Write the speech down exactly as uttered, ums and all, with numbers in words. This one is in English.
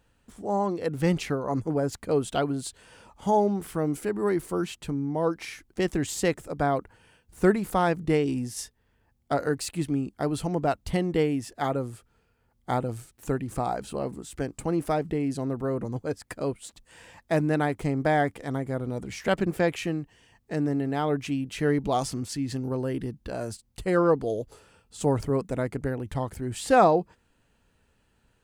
long adventure on the West Coast. I was home from February first to March fifth or sixth, about thirty-five days, uh, or excuse me, I was home about ten days out of out of thirty-five. So I've spent twenty-five days on the road on the West Coast. And then I came back and I got another strep infection and then an allergy cherry blossom season related uh, terrible sore throat that I could barely talk through. So